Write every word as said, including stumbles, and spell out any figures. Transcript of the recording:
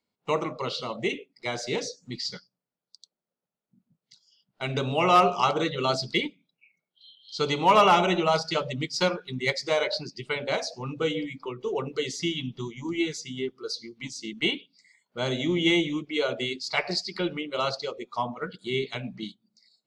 total pressure of the gaseous mixture. And the molar average velocity. So the molar average velocity of the mixture in the x direction is defined as one by u equal to one by c into U A C A plus U B C B, where U A, U B are the statistical mean velocity of the component A and B.